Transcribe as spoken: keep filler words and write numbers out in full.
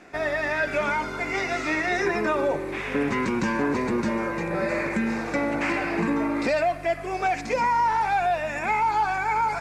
Quiero que tú me quieras.